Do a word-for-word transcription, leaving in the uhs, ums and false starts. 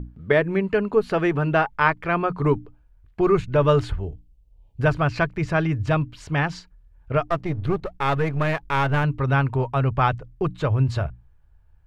ब्याडमिन्टनको सबैभन्दा आक्रामक रूप पुरुष डबल्स हो, जसमा शक्तिशाली जम्प स्म्यास र अति द्रुत आवेगमय आदानप्रदानको अनुपात उच्च हुन्छ।